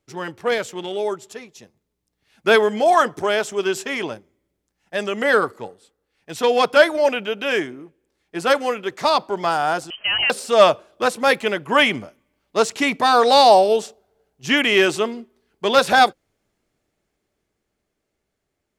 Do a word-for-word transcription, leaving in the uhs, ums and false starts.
were impressed with the Lord's teaching. They were more impressed with His healing and the miracles. And so what they wanted to do is they wanted to compromise. Let's, uh, let's make an agreement. Let's keep our laws, Judaism, but let's have